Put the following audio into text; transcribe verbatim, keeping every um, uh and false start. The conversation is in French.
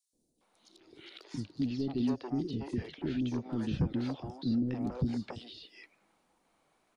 Il lia d'amitié avec le futur maréchal de France Aimable Pélissier.